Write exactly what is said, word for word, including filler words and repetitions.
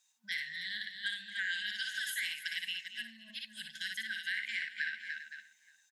เหมือนรองเท้าแล้วก็คือใส่ปกติแต่ว่าญี่ปุ่นเขาจะแบบว่าแอบแบบ